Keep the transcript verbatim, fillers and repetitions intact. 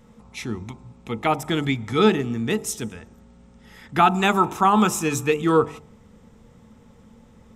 True, but, but God's going to be good in the midst of it. God never promises that your